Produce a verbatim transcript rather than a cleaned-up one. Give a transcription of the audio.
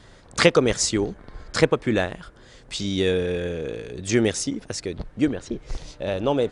très commerciaux, très populaires. Puis, euh, Dieu merci, parce que, Dieu merci, euh, non mais